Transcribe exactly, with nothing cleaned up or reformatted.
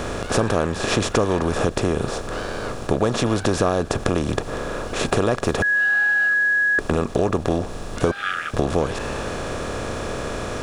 Sometimes she struggled with her tears, but when she was desired to plead, she collected her in an audible, vocal voice.